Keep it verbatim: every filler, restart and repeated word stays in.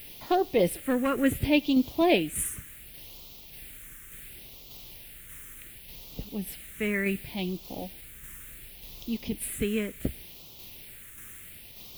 purpose for what was taking place. It was very painful. You could see it.